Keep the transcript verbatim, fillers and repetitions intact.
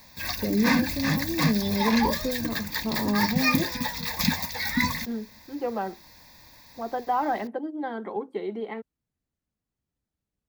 kiểu như cái món mà người dân địa phương họ họ hay ăn nhất. Ừ, nói chung là qua tới đó rồi em tính uh, rủ chị đi ăn